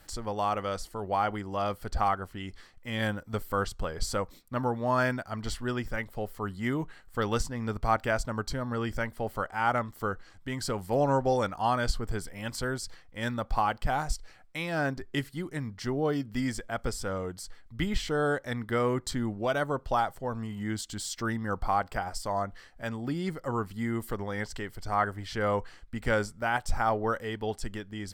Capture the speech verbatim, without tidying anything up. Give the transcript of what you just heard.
of a lot of us for why we love photography in the first place. So number one, I'm just really thankful for you for listening to the podcast. Number two, I'm really thankful for Adam for being so vulnerable and honest with his answers in the podcast. And if you enjoyed these episodes, be sure and go to whatever platform you use to stream your podcasts on and leave a review for the Landscape Photography Show, because that's how we're able to get these